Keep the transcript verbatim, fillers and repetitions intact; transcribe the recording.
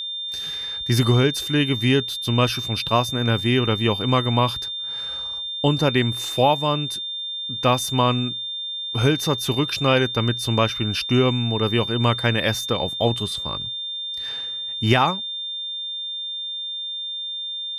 Diese Gehölzpflege wird zum Beispiel von Straßen N R W oder wie auch immer gemacht, unter dem Vorwand, dass man Hölzer zurückschneidet, damit zum Beispiel in Stürmen oder wie auch immer keine Äste auf Autos fahren. Ja,